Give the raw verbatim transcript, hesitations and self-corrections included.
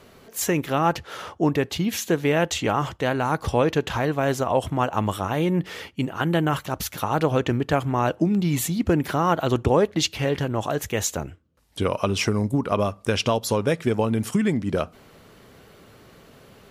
vierzehn Grad und der tiefste Wert, ja, der lag heute teilweise auch mal am Rhein. In Andernach gab es gerade heute Mittag mal um die sieben Grad, also deutlich kälter noch als gestern. Ja, alles schön und gut, aber der Staub soll weg, wir wollen den Frühling wieder.